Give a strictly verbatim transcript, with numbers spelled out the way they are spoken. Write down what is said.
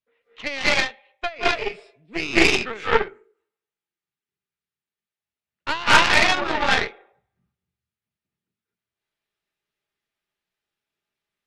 can't face the truth. I am the way.